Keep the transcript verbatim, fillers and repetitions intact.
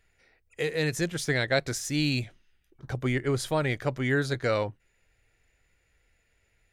And it's interesting. I got to see a couple years. It was funny. A couple years ago,